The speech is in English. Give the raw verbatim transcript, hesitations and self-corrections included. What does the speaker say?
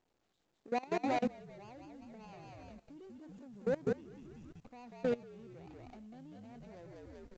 Wildlife is largely mad, including disabilities, crossing zebra, and many antelopes.